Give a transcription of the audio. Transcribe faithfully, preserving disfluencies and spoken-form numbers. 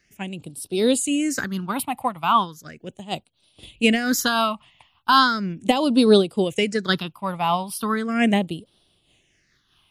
finding conspiracies. I mean, where's my court of owls? Like, what the heck? You know, so um, that would be really cool. If they did like a court of owls storyline, that'd be